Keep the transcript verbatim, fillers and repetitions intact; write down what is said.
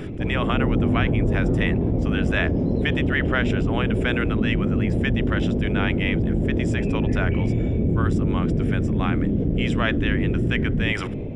Danielle Hunter with the Vikings has ten. So there's that. fifty-three pressures, only defender in the league with at least fifty pressures through nine games and fifty-six total tackles, first amongst defensive linemen. He's right there in the thick of things.